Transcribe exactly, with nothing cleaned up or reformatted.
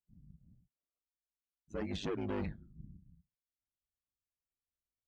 So you shouldn't be.